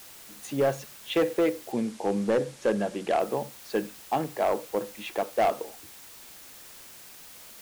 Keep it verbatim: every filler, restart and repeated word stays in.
funkcias ĉefe kun komerca navigado, sed ankaŭ por fiŝkaptado.